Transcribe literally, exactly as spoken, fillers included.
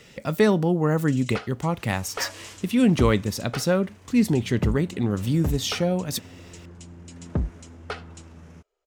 Available wherever you get your podcasts. If you enjoyed this episode, please make sure to rate and review this show as